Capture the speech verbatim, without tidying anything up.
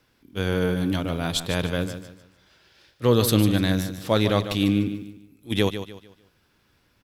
ö, nyaralást tervez. Ródoszon ugyanez, Falirakin, ugye